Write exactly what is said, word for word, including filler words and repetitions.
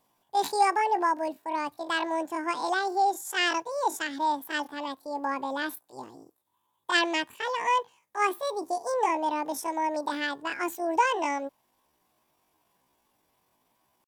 به خیابان باب‌الفرات که در منتها علیه شرقی شهر سلطنتی بابل است بیایید. در مدخل آن قاصدی که این نامه را به شما می‌دهد و آسوردان نام